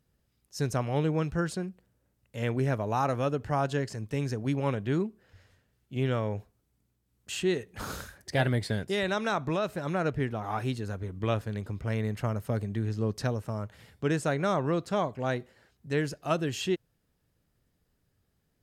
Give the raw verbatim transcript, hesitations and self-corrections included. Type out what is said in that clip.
since I'm only one person and we have a lot of other projects and things that we want to do, you know, shit. It's got to make sense. Yeah, and I'm not bluffing. I'm not up here like, oh, he just up here bluffing and complaining, trying to fucking do his little telethon. But it's like, no, real talk. Like, there's other shit.